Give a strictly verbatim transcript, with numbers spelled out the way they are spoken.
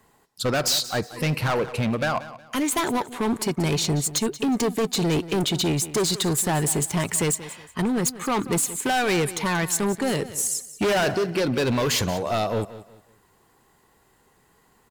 So that's, I think, how it came about. And is that what prompted nations to individually introduce digital services taxes and almost prompt this flurry of tariffs on goods? Yeah, it did get a bit emotional. Uh,